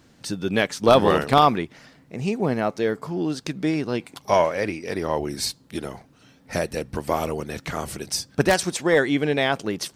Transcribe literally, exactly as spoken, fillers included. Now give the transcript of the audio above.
to the next level right. of comedy. And he went out there cool as could be. Like, oh, Eddie, Eddie always, you know, had that bravado and that confidence. But that's what's rare, even in athletes.